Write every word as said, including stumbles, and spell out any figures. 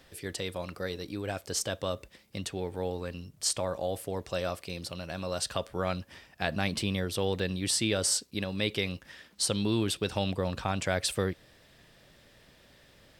if you're Tavon Gray, that you would have to step up into a role and start all four playoff games on an M L S Cup run at nineteen years old. And you see us, you know, making some moves with homegrown contracts for